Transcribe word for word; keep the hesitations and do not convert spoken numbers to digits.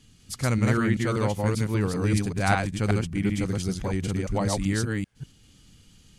It's kind of mirroring each other offensively, or at least adapt each other to beat each other because they play each other twice a year.